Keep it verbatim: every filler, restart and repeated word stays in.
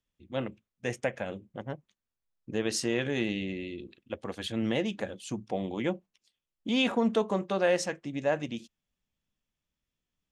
bueno, destacado. Ajá. Debe ser eh, la profesión médica, supongo yo. Y junto con toda esa actividad dirigida